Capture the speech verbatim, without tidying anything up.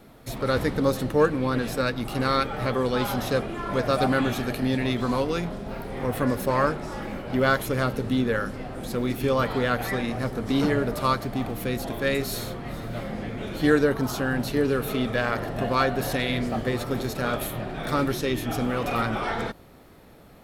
But I think the most important one is that you cannot have a relationship with other members of the community remotely or from afar. You actually have to be there. So we feel like we actually have to be here to talk to people face to face, hear their concerns, hear their feedback, provide the same, and basically just have conversations in real time.